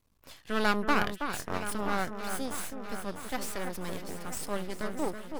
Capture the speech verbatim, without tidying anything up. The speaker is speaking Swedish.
Roland Barthes, som har precis fått press över som har gett ut hans sorgedagbok,